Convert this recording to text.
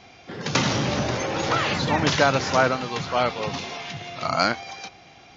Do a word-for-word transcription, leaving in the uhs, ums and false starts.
Stormy's gotta slide under those fireballs. Alright.